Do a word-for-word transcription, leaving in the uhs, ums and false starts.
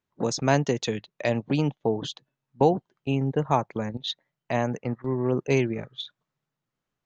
was mandated and reinforced both in the heartlands and in rural areas.